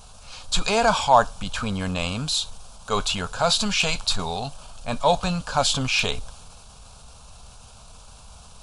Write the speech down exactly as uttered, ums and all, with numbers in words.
To add a heart between your names, go to your Custom Shape tool and open Custom Shape.